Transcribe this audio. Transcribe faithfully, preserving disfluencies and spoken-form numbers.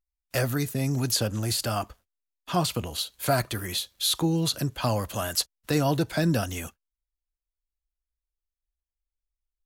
everything would suddenly stop. Hospitals, factories, schools, and power plants, they all depend on you.